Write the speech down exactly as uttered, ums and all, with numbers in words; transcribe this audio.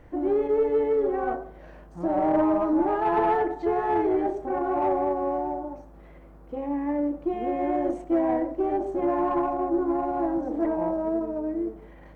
Kelkis, kelkis jaunas broli,